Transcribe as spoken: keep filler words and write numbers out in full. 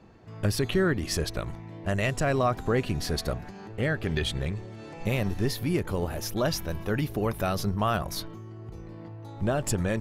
a security system, an anti-lock braking system, air conditioning, and this vehicle has less than thirty-four thousand miles. Not to mention